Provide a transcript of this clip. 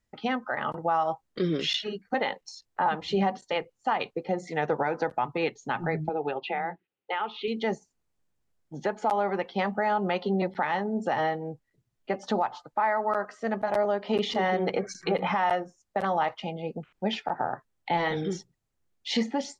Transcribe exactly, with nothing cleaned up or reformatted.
campground. Well, mm-hmm. she couldn't. Um, she had to stay at the site because, you know, the roads are bumpy. It's not great for the wheelchair. Now she just zips all over the campground, making new friends, and gets to watch the fireworks in a better location. Mm-hmm. It's, it has been a life-changing wish for her. And mm-hmm. she's this